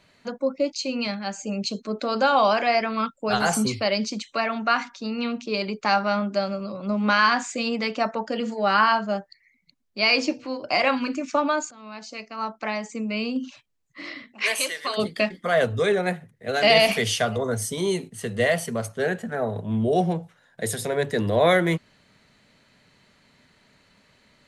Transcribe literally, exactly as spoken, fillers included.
porque tinha, assim, tipo, toda hora era uma coisa, Ah, assim, sim. diferente, tipo, era um barquinho que ele tava andando no, no mar, assim, e daqui a pouco ele voava, e aí, tipo, era muita informação, eu achei aquela praia, assim, bem, É, bem você viu que, louca. que praia doida, né? Ela é meio É, fechadona assim, você desce bastante, né? Um morro, aí estacionamento enorme.